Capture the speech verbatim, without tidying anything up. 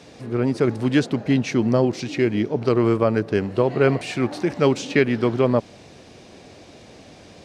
W granicach dwudziestu pięciu nauczycieli obdarowywany tym dobrem. Wśród tych nauczycieli do grona